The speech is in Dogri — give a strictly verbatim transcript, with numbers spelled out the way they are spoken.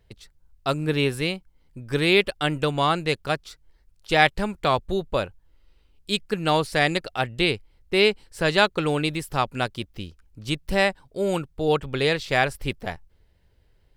अंग्रेज़ें ग्रेट अंडमान दे कच्छ चैठम टापू पर इक नौसैनिक अड्डे ते स'जा कलोनी दी स्थापना कीती, जित्थै हून पोर्ट ब्लेयर शैह्‌र स्थित ऐ।